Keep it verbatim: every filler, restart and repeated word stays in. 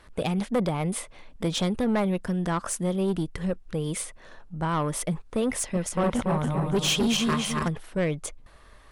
At the end of the dance, the gentleman reconducts the lady to her place, bows, and thanks her for the honor which she has conferred.